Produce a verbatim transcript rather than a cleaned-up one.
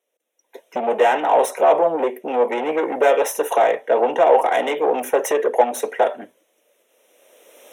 Die modernen Ausgrabungen legten nur wenige Überreste frei, darunter auch einige unverzierte Bronzeplatten.